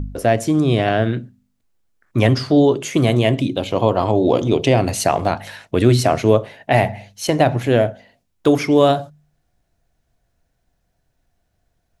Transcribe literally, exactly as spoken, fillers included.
在今年年初，去年年底的时候，然后我有这样的想法，我就想说，哎，现在不是都说